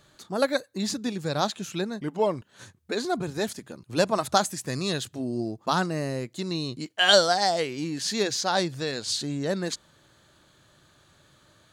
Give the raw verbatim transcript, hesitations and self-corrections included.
Μαλάκα, είσαι ντελιβεράς και σου λένε. Λοιπόν, παίζει να μπερδεύτηκαν. Βλέπαν αυτά στις ταινίες που πάνε εκείνοι οι ελ έι, οι σι ες άι-δες, οι εν ες